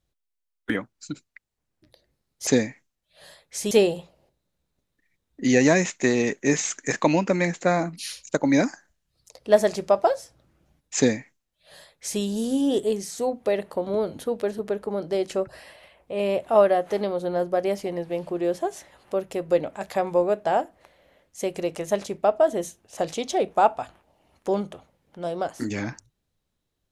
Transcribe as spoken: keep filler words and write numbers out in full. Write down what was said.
Obvio. Sí. Sí, sí. Y allá este es, es común también esta, esta comida. ¿Las salchipapas? Sí. Sí, es súper común, súper, súper común. De hecho, eh, ahora tenemos unas variaciones bien curiosas, porque bueno, acá en Bogotá se cree que salchipapas es salchicha y papa, punto, no hay más. Ya.